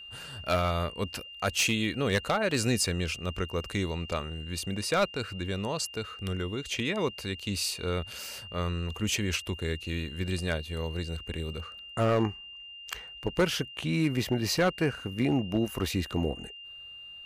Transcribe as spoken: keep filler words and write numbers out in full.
А, от, а чи, ну, яка різниця між, наприклад, Києвом там вісімдесятих, дев'яностих, нульових? Чи є от якісь е, е, ключові штуки, які відрізняють його в різних періодах? А, по-перше, Київ вісімдесятих, він був російськомовний.